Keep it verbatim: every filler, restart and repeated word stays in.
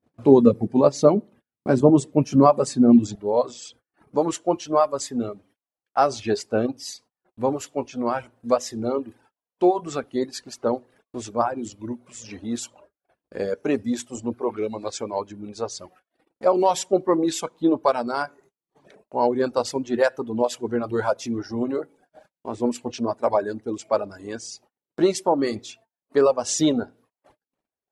toda a população, mas vamos continuar vacinando os idosos, vamos continuar vacinando as gestantes, vamos continuar vacinando todos aqueles que estão nos vários grupos de risco é, previstos no Programa Nacional de Imunização. É o nosso compromisso aqui no Paraná, com a orientação direta do nosso governador Ratinho Júnior. Nós vamos continuar trabalhando pelos paranaenses, principalmente pela vacina